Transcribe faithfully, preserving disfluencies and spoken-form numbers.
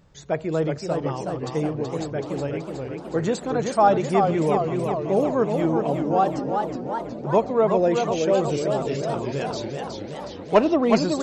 speculating somehow. I'll tell you what we're speculating. We're just going to try to give you an overview of what the book of Revelation shows us about this time. What are the reasons